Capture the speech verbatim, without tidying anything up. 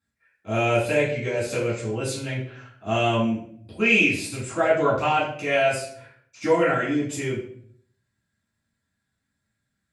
Uh, thank you guys so much for listening. Um, please subscribe to our podcast, join our YouTube